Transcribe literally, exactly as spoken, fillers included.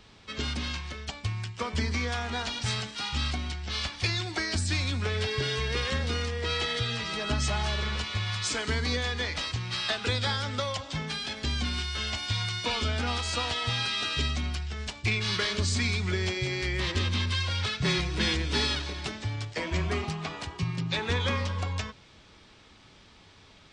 Cotidianas, invisibles, y el azar se me viene enredando, poderoso, invencible. Elele, elele, elele.